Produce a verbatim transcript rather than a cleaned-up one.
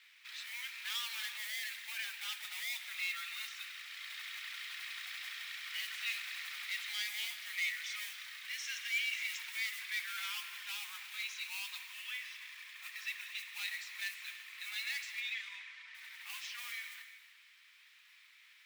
Now I'm going to go ahead and put it on top of the alternator and listen. That's it. It's my alternator. So this is the easiest way to figure out without replacing all the pulleys, because it could get quite expensive. In my next video, I'll show you